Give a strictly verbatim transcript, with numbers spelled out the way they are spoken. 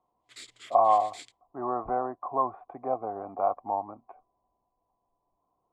Ah, we were very close together in that moment.